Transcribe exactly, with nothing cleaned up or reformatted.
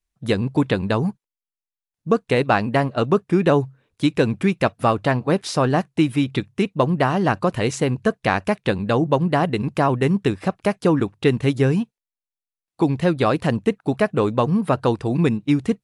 dẫn của trận đấu. Bất kể bạn đang ở bất cứ đâu, chỉ cần truy cập vào trang web Soilat ti vi trực tiếp bóng đá là có thể xem tất cả các trận đấu bóng đá đỉnh cao đến từ khắp các châu lục trên thế giới. Cùng theo dõi thành tích của các đội bóng và cầu thủ mình yêu thích.